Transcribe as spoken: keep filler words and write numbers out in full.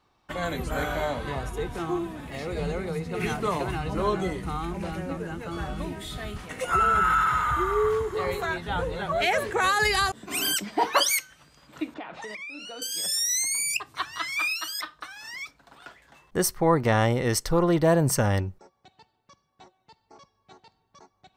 Panic, stay calm. Yeah, stay calm. There we go, there we go. He's coming out, he's coming out, he's coming out. Calm down, calm down, calm down. Oh, shake it. There he is, he's out, he's out. It's crawling up. Caption it, food goes here. This poor guy is totally dead inside.